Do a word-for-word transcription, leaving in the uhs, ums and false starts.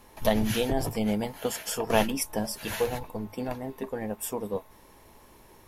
Están llenas de elementos surrealistas y juegan continuamente con el absurdo.